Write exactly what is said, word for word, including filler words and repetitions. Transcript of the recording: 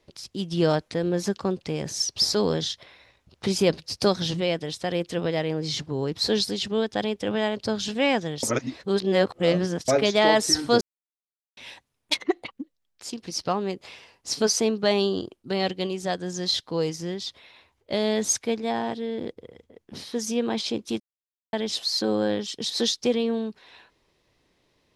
idiota, mas acontece. Pessoas, por exemplo, de Torres Vedras estarem a trabalhar em Lisboa e pessoas de Lisboa estarem a trabalhar em Torres Vedras. Agora, Os ah, neocorreios, se faz calhar, se qualquer. fosse, sim, principalmente, se fossem bem, bem organizadas as coisas, ah, se calhar eh, fazia mais sentido as pessoas, as pessoas terem um,